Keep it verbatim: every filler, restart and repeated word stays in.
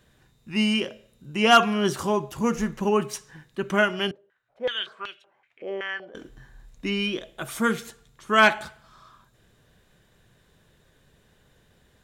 The the album is called Tortured Poets Department, Taylor Swift, and the first track